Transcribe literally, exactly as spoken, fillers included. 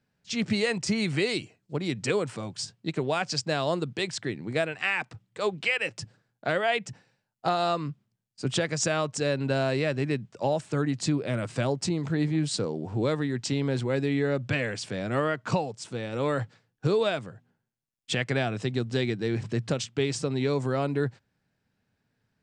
G P N T V. What are you doing, folks? You can watch us now on the big screen. We got an app. Go get it. All right. Um, so check us out. And uh, yeah, they did all thirty-two N F L team previews. So whoever your team is, whether you're a Bears fan or a Colts fan or whoever, check it out. I think you'll dig it. They they touched base on the over under.